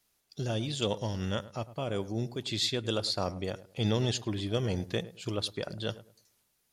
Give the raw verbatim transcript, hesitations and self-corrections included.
La Iso-On appare ovunque ci sia della sabbia, e non esclusivamente sulla spiaggia.